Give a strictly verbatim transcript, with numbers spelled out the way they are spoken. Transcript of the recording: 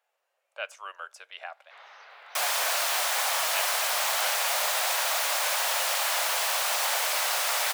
that's rumored to be happening.